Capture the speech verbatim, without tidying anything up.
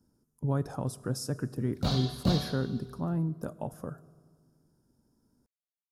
White House Press Secretary Ari Fleischer declined the offer.